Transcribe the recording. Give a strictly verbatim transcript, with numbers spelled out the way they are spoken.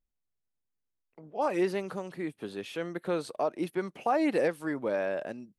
What is Nkunku's position? Because uh, he's been played everywhere, and